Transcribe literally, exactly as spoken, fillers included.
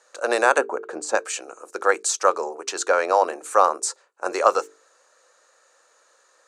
an inadequate conception of the great struggle which is going on in France and the other